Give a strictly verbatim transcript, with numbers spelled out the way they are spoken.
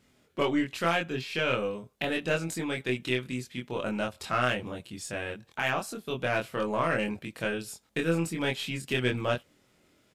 But we've tried the show, and it doesn't seem like they give these people enough time, like you said. I also feel bad for Lauren because it doesn't seem like she's given much